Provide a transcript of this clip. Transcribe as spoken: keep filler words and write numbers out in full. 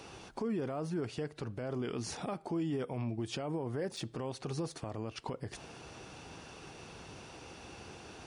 koju je razvio Hector Berlioz, a koji je omogućavao veći prostor za stvaralačko ekspresiju.